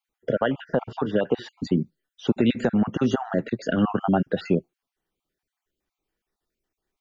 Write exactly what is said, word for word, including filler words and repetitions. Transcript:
El treball de ferro forjat és senzill, s'utilitzen motius geomètrics en l'ornamentació.